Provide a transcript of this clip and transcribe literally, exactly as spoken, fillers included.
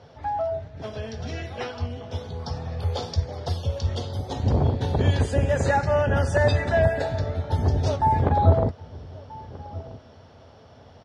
Y sin ese amor no se vive.